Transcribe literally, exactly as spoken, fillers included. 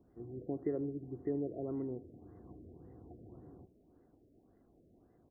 Je vais vous compter la musique de P N L à la monnaie.